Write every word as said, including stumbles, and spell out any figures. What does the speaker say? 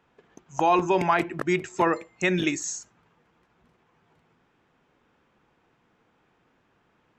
Volvo might bid for Henlys.